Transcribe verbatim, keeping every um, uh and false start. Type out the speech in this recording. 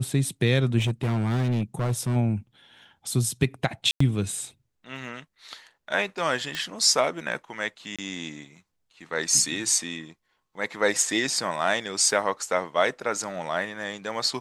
você espera do G T A Online? Quais são as suas expectativas? Uhum. É, então, a gente não sabe, né, como é que, que vai ser esse, como é que vai ser esse online, ou se a Rockstar vai trazer um online, né? Ainda é uma